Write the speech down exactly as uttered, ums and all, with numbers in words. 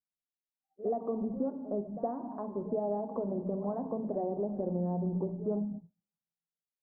La condición está asociada con el temor a contraer la enfermedad en cuestión.